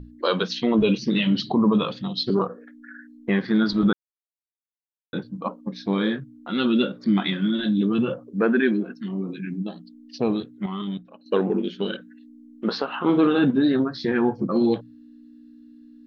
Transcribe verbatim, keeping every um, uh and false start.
بس في مدرسين يعني مش كله بدأ في نفس الوقت. يعني في ناس بدأت متأخر شوية. أنا بدأت مع يعني أنا اللي بدأ بدري بدأت مع بدري اللي بدأت متأخر بدأت معاه متأخر برضه شوية. بس الحمد لله الدنيا ماشية. هو في الأول